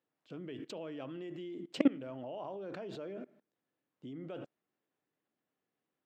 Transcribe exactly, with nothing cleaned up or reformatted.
準備再飲呢啲清涼可口嘅溪水啦，點不